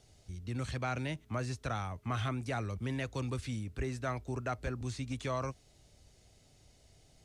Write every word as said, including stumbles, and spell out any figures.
dinu xibaar ne magistrat Maham Diallo mi nekkoon ba fii président cour d'appel bu Ziguinchor